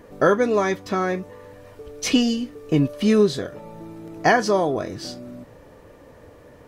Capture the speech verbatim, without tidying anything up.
Urban Lifetime Tea Infuser. As always,